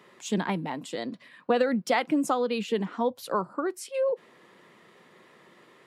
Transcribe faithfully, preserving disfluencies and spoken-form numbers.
I mentioned. Whether debt consolidation helps or hurts you,